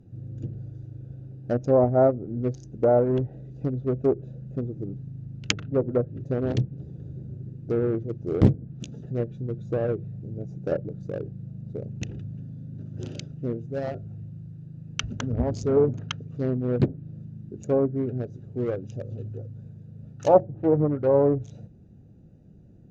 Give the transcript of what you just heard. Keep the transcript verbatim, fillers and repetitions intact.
That's all I have. This is the battery. Comes with it. Comes with the rubber duck antenna. There's what the connection looks like, and that's what that looks like. So there's that. And also it came with the charger and has the cord out of the hookup. All for four hundred dollars.